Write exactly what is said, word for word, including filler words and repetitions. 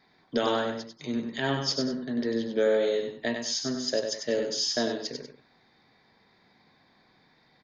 died in Alton and is buried at Sunset Hills Cemetery.